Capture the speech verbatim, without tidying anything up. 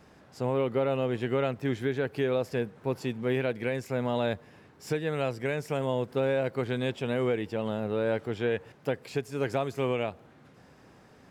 Som hovoril Goranovi, že Goran, ty už vieš, aký je vlastne pocit vyhrať Grand Slam, ale sedemnásť Grand Slamov, to je akože niečo neuveriteľné. To je akože, tak všetci to tak zamysleli, hovoria,